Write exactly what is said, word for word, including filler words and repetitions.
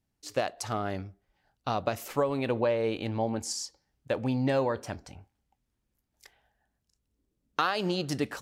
that time uh, by throwing it away in moments that we know are tempting. I need to declare